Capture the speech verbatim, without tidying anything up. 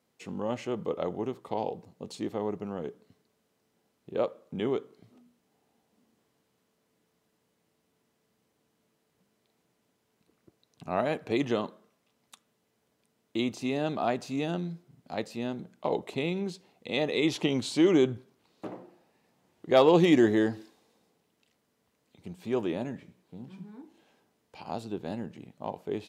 from Russia, but I would have called. Let's see if I would have been right. Yep, knew it. All right, pay jump. A T M, I T M, I T M. Oh, kings and ace-king suited. We got a little heater here. You can feel the energy, can't you? Mm-hmm. Positive energy. Oh, face